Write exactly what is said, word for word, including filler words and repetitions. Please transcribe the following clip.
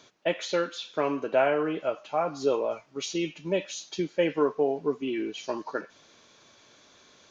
Excerpts from the Diary of Toddzilla received mixed to favorable reviews from critics.